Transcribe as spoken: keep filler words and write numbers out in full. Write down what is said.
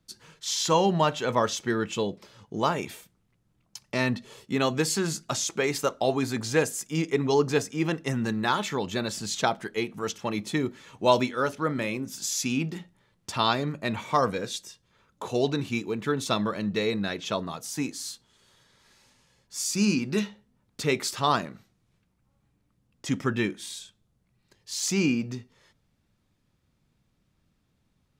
so much of our spiritual life. And, you know, this is a space that always exists and will exist even in the natural. Genesis chapter eight, verse twenty-two, while the earth remains, seed, time, and harvest, cold and heat, winter and summer, and day and night shall not cease. Seed takes time to produce. Seed